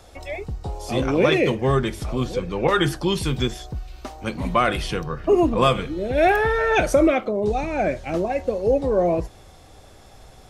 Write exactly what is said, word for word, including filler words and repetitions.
See, I like the word exclusive. The word exclusive just make my body shiver. I love it. Yes, I'm not gonna lie. I like the overalls.